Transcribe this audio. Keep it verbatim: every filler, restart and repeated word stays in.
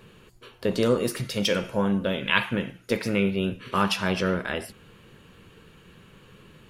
The deal is contingent upon the enactment designating Large Hydro as